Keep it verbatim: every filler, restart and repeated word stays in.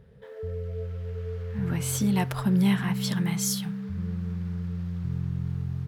Voici la première affirmation.